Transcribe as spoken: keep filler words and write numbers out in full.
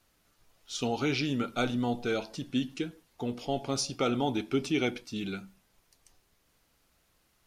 Son régime alimentaire typique comprend principalement des petits reptiles.